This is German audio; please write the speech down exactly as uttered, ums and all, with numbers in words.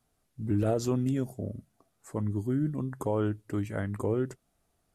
Blasonierung: „Von Grün und Gold durch ein Gold